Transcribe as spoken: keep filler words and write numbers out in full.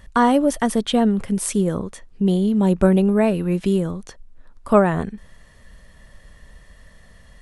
I was as a gem concealed, me my burning ray revealed. Quran.